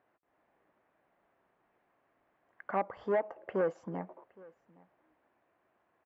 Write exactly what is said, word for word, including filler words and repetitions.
капхед песня